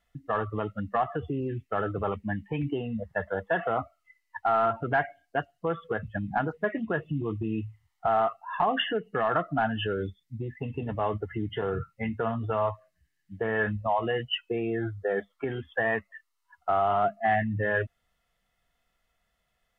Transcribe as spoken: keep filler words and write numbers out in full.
product development processes, product development thinking, et cetera, et cetera. Uh, so that's that's the first question. And the second question would be, uh, how should product managers be thinking about the future in terms of their knowledge base, their skill set, uh, and their